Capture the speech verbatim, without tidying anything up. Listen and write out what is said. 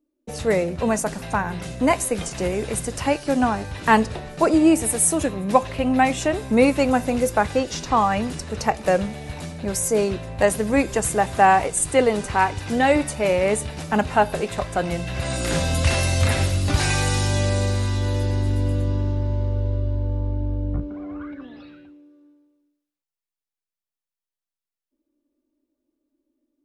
through, almost like a fan. Next thing to do is to take your knife, and what you use is a sort of rocking motion, moving my fingers back each time to protect them. You'll see there's the root just left there, it's still intact, no tears, and a perfectly chopped onion.